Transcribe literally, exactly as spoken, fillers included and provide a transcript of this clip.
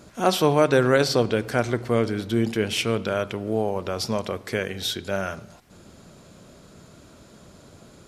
As for what the rest of the Catholic world is doing to ensure that war does not occur in Sudan,